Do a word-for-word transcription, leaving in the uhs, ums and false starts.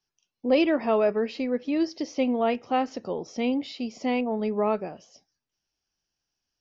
Later, however, she refused to sing light classical, saying she sang only ragas.